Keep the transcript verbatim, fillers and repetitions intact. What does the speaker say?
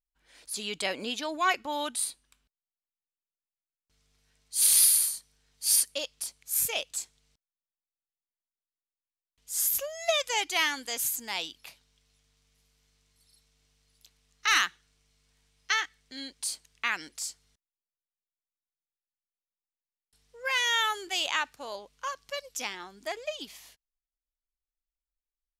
So you don't need your whiteboards. S, sit, sit. Slither down the snake. A, ant, ant. Round the apple, up and down the leaf.